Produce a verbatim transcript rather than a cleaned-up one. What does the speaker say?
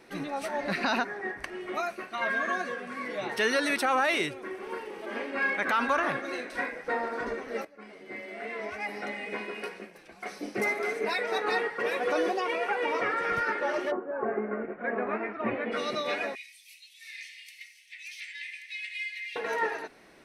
जल्दी जल्दी बिछा भाई, मैं काम कर रहा है।